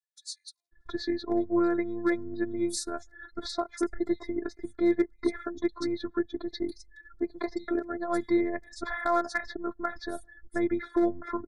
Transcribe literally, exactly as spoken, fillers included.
Fantasies all whirling rings in the ether with such rapidity as to give it different degrees of rigidity. We can get a glimmering idea of how an atom of matter may be formed from